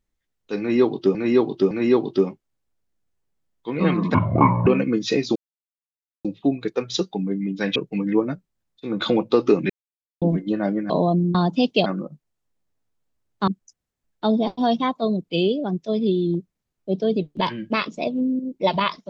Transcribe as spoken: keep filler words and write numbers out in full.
Tớ người yêu của Tường, người yêu của Tường, người yêu của Tường. Có nghĩa là mình đặt luôn đấy, mình sẽ dùng dùng full cái tâm sức của mình mình dành cho của mình luôn á, chứ mình không có tơ tưởng đến của mình như nào như nào um, ờ, thế kiểu nào nữa. ờ, ông sẽ hơi khác tôi một tí, còn tôi thì với tôi thì bạn Ừ. bạn sẽ là bạn